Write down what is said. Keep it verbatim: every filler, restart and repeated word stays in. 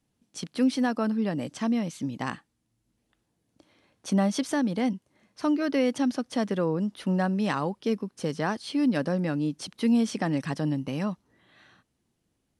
집중신학원 훈련에 참여했습니다. 지난 십삼 일엔 선교대에 참석차 들어온 중남미 아홉 개국 제자 오십팔 명이 집중회 시간을 가졌는데요.